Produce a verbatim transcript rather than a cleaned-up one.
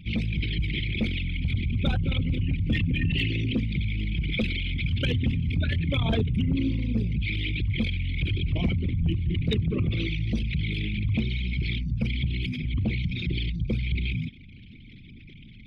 But I'm you see me, maybe it's like I do. I don't think it's different.